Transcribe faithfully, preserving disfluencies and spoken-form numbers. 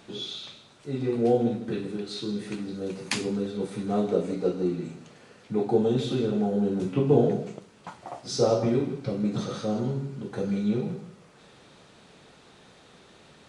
Ele é um homem perverso, infelizmente, pelo menos no final da vida dele. No começo ele era um homem muito bom, sábio, Talmid Chacham, no caminho.